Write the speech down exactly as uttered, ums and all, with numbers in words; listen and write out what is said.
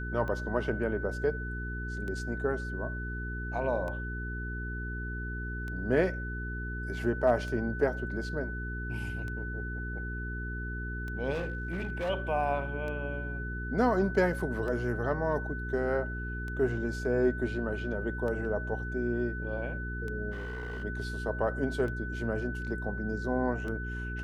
Non, parce que moi, j'aime bien les baskets, les sneakers, tu vois. Alors? Mais je vais pas acheter une paire toutes les semaines. Mais une paire par... Euh... Non, une paire, il faut que j'ai vraiment un coup de cœur, que je l'essaye, que j'imagine avec quoi je vais la porter. Ouais. Euh, mais que ce ne soit pas une seule, j'imagine toutes les combinaisons. Je, je